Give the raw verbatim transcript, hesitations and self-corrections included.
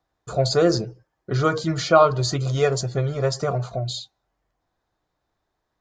Française, Joachim Charles de Séglières et sa famille restèrent en France.